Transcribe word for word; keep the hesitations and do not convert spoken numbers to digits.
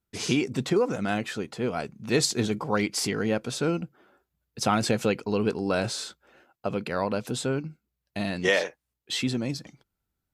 He, the two of them actually too. I this is a great Ciri episode. It's honestly I feel like a little bit less of a Geralt episode, and yeah, she's amazing.